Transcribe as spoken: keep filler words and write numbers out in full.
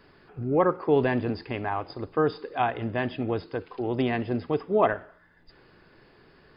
Water-cooled engines came out. So the first uh, invention was to cool the engines with water.